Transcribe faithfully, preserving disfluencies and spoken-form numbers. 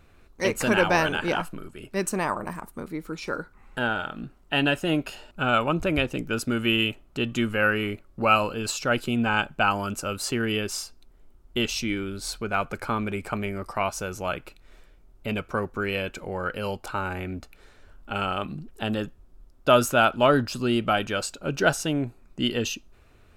it's it could an have hour been, and a yeah. half movie. It's an hour and a half movie for sure. Um, and I think uh, one thing I think this movie did do very well is striking that balance of serious issues without the comedy coming across as like inappropriate or ill-timed. Um, and it does that largely by just addressing the issue